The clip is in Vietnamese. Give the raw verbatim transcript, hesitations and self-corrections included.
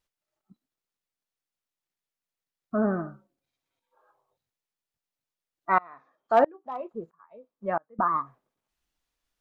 Ừm, à, tới lúc đấy thì phải nhờ tới bà.